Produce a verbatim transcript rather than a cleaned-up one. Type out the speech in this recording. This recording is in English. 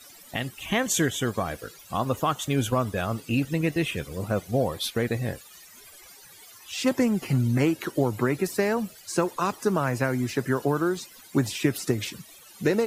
and cancer survivor. On the Fox News Rundown Evening Edition, we'll have more straight ahead. Shipping can make or break a sale, so optimize how you ship your orders with ShipStation. They make